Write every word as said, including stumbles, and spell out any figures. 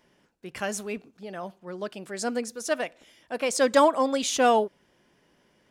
because we, you know, we're looking for something specific. Okay, so don't only show